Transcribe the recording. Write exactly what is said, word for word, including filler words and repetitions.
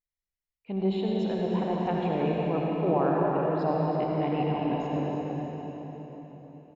Conditions in the penitentiary were poor and resulted in many illnesses.